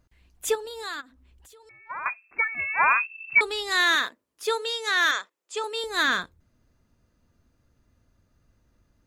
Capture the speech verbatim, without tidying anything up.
救命啊！救命！救命啊！救命啊！救命啊！